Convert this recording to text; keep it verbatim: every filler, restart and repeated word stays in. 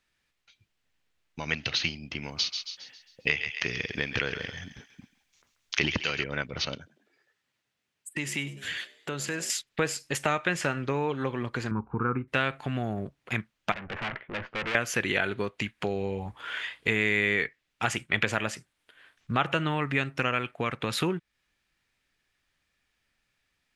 momentos íntimos este, dentro de, de la historia de una persona. Sí, sí. Entonces, pues estaba pensando lo, lo que se me ocurre ahorita como em- para empezar, la historia sería algo tipo eh, así, empezarla así. Marta no volvió a entrar al cuarto azul.